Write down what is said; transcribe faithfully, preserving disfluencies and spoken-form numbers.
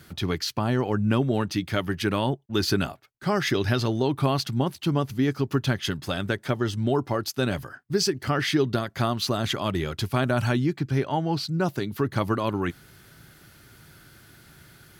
To expire or no warranty coverage at all? Listen up. CarShield has a low-cost month-to-month vehicle protection plan that covers more parts than ever. Visit carshield.com slash audio to find out how you could pay almost nothing for covered auto repair.